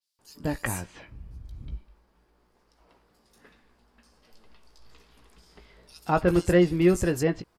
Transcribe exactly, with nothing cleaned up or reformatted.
da casa. Ah, temos três mil trezentos